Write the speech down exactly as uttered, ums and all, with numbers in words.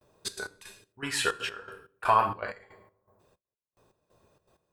Researcher Conway.